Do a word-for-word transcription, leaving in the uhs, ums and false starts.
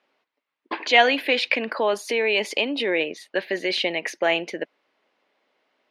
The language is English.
Jellyfish can cause serious injuries, the physician explained to the